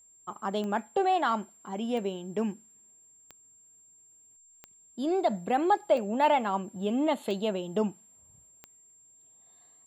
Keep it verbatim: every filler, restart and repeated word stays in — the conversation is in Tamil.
அதை மட்டுமே நாம் அறிய வேண்டும். இந்த பிரம்மத்தை உணர நாம் என்ன செய்ய வேண்டும்?